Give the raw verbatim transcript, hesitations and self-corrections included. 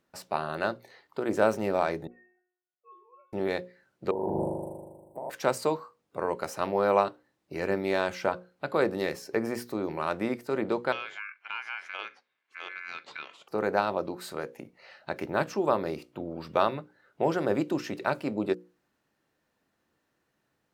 z Pána, ktorý zaznieva aj dnes do v časoch proroka Samuela, Jeremiáša, ako aj dnes existujú mladí, ktorí dokážu, ktoré dáva Duch Svätý. A keď načúvame ich túžbám, môžeme vytušiť, aký bude